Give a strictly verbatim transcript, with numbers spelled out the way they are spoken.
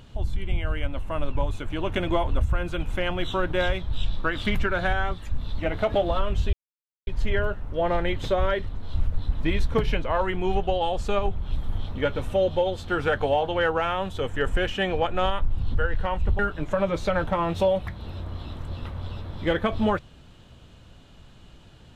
Full seating area in the front of the boat, so if you're looking to go out with the friends and family for a day, great feature to have. You got a couple lounge seats here, one on each side. These cushions are removable also. You got the full bolsters that go all the way around, so if you're fishing and whatnot, very comfortable. In front of the center console, you got a couple more